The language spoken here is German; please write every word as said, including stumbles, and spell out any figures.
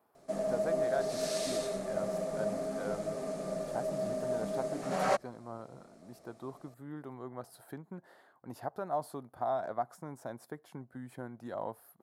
Tatsächlich relativ spät erst. Und, ähm, ich weiß nicht, ich habe dann in der Stadtbibliothek dann immer mich da durchgewühlt, um irgendwas zu finden. Und ich habe dann auch so ein paar erwachsenen Science-Fiction-Büchern, die auf